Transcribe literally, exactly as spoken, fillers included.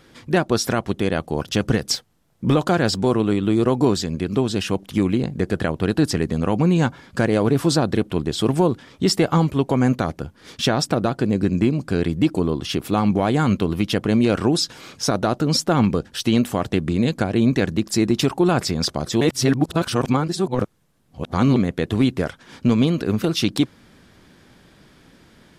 de a păstra puterea cu orice preț. Blocarea zborului lui Rogozin din douăzeci și opt iulie de către autoritățile din România, care i-au refuzat dreptul de survol, este amplu comentată. Și asta dacă ne gândim că ridicolul și flamboiantul vicepremier rus s-a dat în stambă, știind foarte bine că are interdicție de circulație în spațiul anume pe Twitter, numind în fel și chip